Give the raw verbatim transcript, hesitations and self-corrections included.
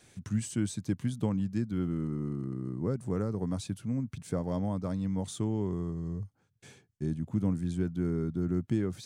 Plus, euh, c'était plus dans l'idée de, euh, ouais, de, voilà, de remercier tout le monde, puis de faire vraiment un dernier morceau. Euh, et du coup, dans le visuel de, de l'E P,